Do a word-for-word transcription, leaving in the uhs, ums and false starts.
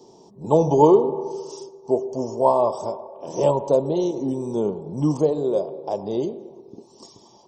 nombreux pour pouvoir réentamer une nouvelle année.